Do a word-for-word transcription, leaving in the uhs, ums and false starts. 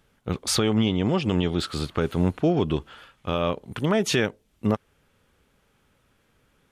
свое мнение можно мне высказать по этому поводу? Понимаете,